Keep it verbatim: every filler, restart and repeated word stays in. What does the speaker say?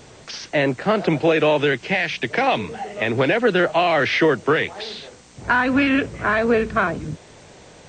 and contemplate all their cash to come. And whenever there are short breaks, I will, I will try.